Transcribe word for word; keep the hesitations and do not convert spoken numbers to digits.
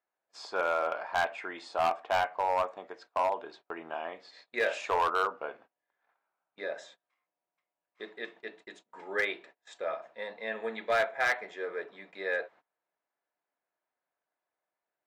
It's uh, Hatchery Soft Tackle, I think it's called. It's pretty nice. Yes. It's shorter, but... Yes. It, it, it It's great stuff. And, and when you buy a package of it, you get